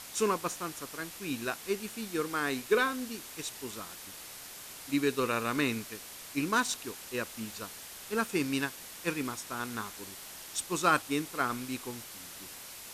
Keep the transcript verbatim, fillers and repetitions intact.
Sono abbastanza tranquilla ed i figli ormai grandi e sposati. Li vedo raramente. Il maschio è a Pisa e la femmina è rimasta a Napoli, sposati entrambi con figli.